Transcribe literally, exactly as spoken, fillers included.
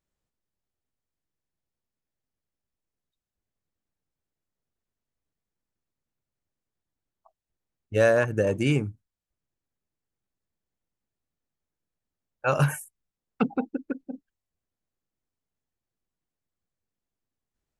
ياه، ده قديم. اه.